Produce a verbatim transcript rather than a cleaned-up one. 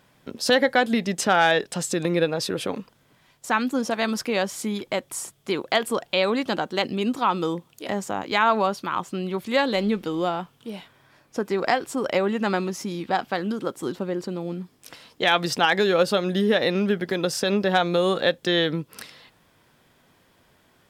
Så jeg kan godt lide, at de tager, tager stilling i den her situation. Samtidig så vil jeg måske også sige, at det er jo altid ærgerligt, når der er et land mindre med. Yeah. Altså, jeg er jo også meget sådan, jo flere lande, jo bedre. Yeah. Så det er jo altid ærgerligt, når man må sige i hvert fald midlertidigt farvel til nogen. Ja, og vi snakkede jo også om lige her, inden vi begyndte at sende det her med, at, øh,